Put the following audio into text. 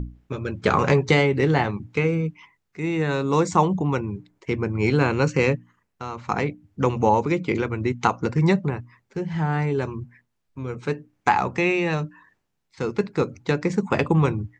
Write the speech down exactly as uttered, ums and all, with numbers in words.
mà mình chọn ăn chay để làm cái cái ờ, lối sống của mình, thì mình nghĩ là nó sẽ ờ, phải đồng bộ với cái chuyện là mình đi tập là thứ nhất nè. Thứ hai là mình phải tạo cái ờ, sự tích cực cho cái sức khỏe của mình.